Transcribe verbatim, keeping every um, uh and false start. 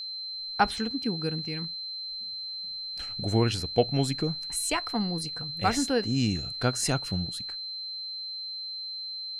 Абсолютно ти го гарантирам. Говориш за поп музика? Всякаква музика. Важното е... Е, как всякаква музика?